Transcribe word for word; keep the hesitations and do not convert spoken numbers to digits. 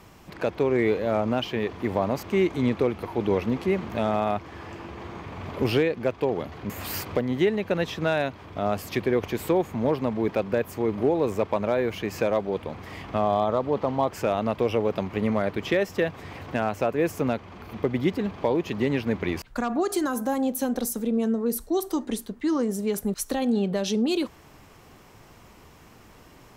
которые наши ивановские и не только художники уже готовы. С понедельника, начиная с четырёх часов, можно будет отдать свой голос за понравившуюся работу. Работа Макса, она тоже в этом принимает участие. Соответственно, победитель получит денежный приз. К работе на здании Центра современного искусства приступила известный в стране и даже мире